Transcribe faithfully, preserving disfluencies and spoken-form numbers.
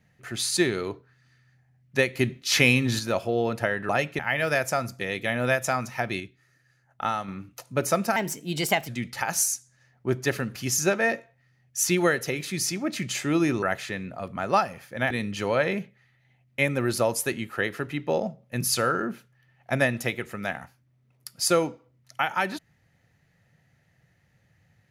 pursue that could change the whole entire, like, I know that sounds big. I know that sounds heavy. Um, but sometimes you just have to do tests with different pieces of it, see where it takes you, see what you truly direction of my life and I enjoy and the results that you create for people and serve, and then take it from there. So I, I just